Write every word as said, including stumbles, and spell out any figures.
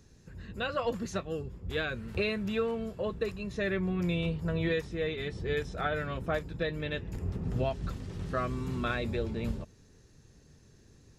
Nasa office ako, yan. And yung oath-taking ceremony ng U S C I S is, I don't know, five to ten minute walk from my building.